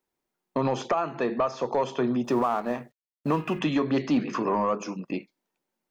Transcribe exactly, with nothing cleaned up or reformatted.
Nonostante il basso costo in vite umane, non tutti gli obiettivi furono raggiunti.